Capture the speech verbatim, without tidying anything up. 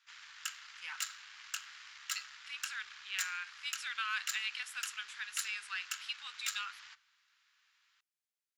Yeah. Things are, yeah, things are not, and I guess that's what I'm trying to say is like, people do not